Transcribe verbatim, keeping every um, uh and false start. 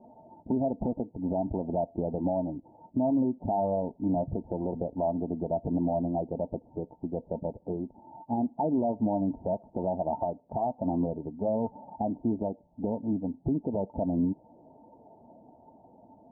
We had a perfect example of that the other morning. Normally, Carol, you know, takes her a little bit longer to get up in the morning. I get up at six. She gets up at eight. And I love morning sex because I have a hard cock and I'm ready to go. And she's like, don't even think about coming.